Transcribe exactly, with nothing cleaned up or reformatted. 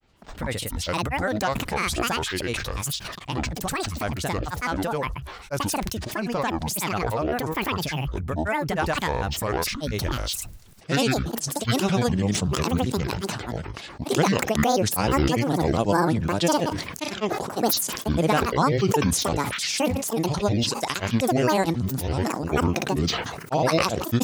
Purchase at burrow dot com slash acast and twenty-five percent off outdoor. That's twenty-five percent off outdoor furniture at burrow dot com slash acast. Hey, we don't have anyone from everything like that. We got great your style and getting with a level in your budget. They've got all good stuff, shirts and clothes, active wear and all